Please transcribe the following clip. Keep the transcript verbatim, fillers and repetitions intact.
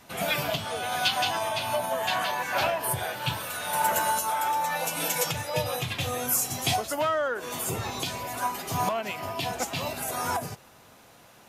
What's the word? Money.